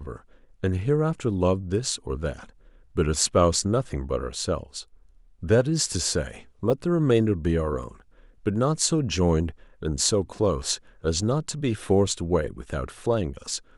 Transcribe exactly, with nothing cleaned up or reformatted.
and hereafter love this or that, but espouse nothing but ourselves. That is to say, let the remainder be our own, but not so joined and so close as not to be forced away without flaying us